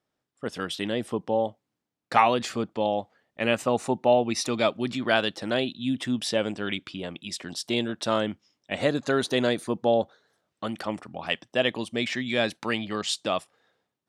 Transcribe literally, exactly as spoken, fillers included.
for Thursday Night Football, college football, N F L football. We still got Would You Rather tonight, YouTube, seven thirty p.m. Eastern Standard Time. Ahead of Thursday Night Football, uncomfortable hypotheticals. Make sure you guys bring your stuff